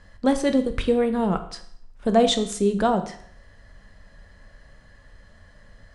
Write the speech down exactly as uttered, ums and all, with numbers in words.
Blessed are the pure in heart, for they shall see God.